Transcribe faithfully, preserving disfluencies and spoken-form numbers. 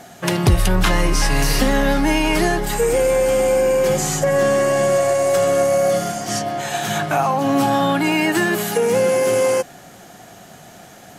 In different places, tear me to pieces. I won't even feel.